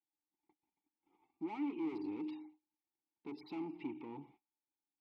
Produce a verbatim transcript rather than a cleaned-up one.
Why is it that some people